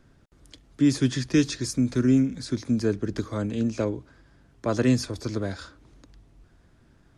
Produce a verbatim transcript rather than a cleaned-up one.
Би сүжигтэй ч гэсэн төрийн сүлдэн залбирдаг хойно энэ лав баларын суртал байх.